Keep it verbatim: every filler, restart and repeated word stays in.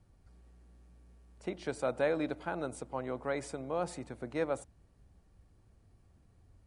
Teach us our daily dependence upon your grace and mercy to forgive us